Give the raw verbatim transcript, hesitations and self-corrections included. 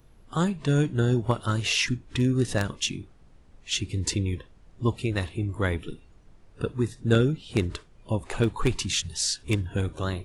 I don't know what I should do without you, she continued, looking at him gravely, but with no hint of coquettishness in her glance.